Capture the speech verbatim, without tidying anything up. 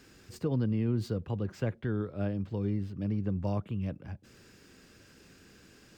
Still in the news, uh, public sector uh, employees, many of them balking at